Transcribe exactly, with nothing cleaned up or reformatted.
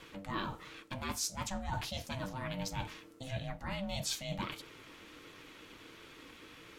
go. And that's that's a real key thing of learning, is that your, your brain needs feedback.